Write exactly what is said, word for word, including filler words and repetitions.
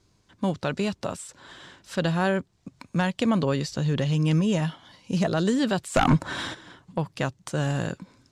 motarbetas. För det här märker man då just hur det hänger med i hela livet sen. Och att eh,